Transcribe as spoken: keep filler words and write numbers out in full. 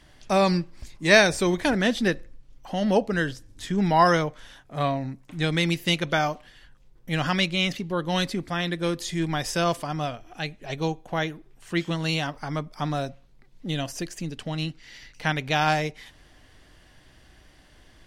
Um, yeah, so we kind of mentioned it. Home openers tomorrow, um, you know, made me think about, you know, how many games people are going to, planning to go to. Myself, I'm a, I, I go quite frequently. I'm, I'm a, I'm a, you know, sixteen to twenty kind of guy.